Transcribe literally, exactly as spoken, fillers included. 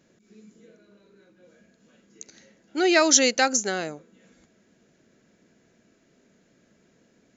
ну я уже и так знаю